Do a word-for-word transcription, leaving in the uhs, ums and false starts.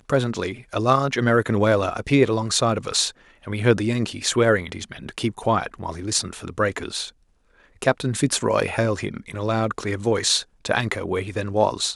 Presently, a large American whaler appeared alongside of us, and we heard the Yankee swearing at his men to keep quiet while he listened for the breakers. Captain Fitzroy hailed him in a loud, clear voice to anchor where he then was.